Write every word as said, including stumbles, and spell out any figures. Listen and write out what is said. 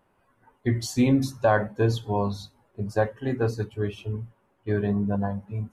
It seems that this was exactly the situation during the nineteenth.